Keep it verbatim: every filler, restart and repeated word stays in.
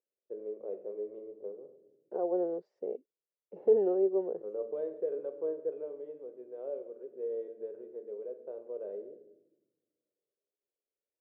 Es el mismo, ahí también mimitoso. Ah, bueno, no sé. No digo más. No, no pueden ser, no pueden ser lo mismo. Si nada de, de, de Ruiz y el de Bula están por ahí.